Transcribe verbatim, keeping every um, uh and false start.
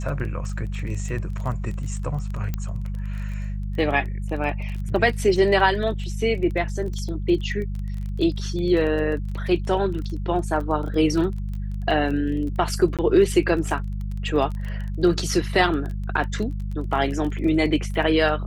lorsque tu essaies de prendre tes distances, par exemple. C'est vrai, c'est vrai. Parce qu'en fait, c'est généralement, tu sais, des personnes qui sont têtues et qui euh, prétendent ou qui pensent avoir raison euh, parce que pour eux, c'est comme ça, tu vois. Donc, ils se ferment à tout. Donc, par exemple, une aide extérieure